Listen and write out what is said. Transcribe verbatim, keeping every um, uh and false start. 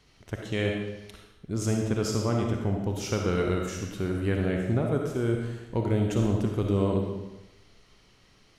takie zainteresowanie, taką potrzebę wśród wiernych, nawet ograniczoną tylko do